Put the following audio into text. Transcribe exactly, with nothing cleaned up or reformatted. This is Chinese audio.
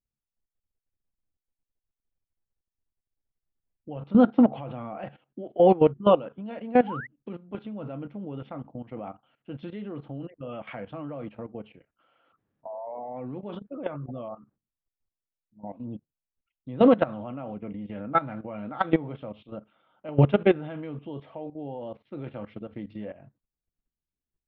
我真的这么夸张啊？哎，我我我知道了，应该应该是不不经过咱们中国的上空是吧？是直接就是从那个海上绕一圈儿过去。哦，如果是这个样子的话，哦，你你这么讲的话，那我就理解了，那难怪了，那六个小时，哎，我这辈子还没有坐超过四个小时的飞机，哎，